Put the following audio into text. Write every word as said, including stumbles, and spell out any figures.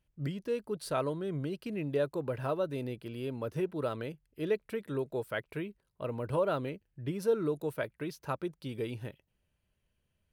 बीते कुछ सालों में मेक इन इंडिया को बढ़ावा देने के लिए मधेपुरा में इलेक्ट्रिक लोको फैक्ट्री और मढ़ौरा में डीज़ल लोको फैक्ट्री स्थापित की गई हैं।